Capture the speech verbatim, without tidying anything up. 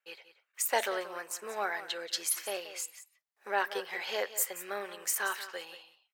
settling once more on Georgie's face, rocking her hips and moaning softly.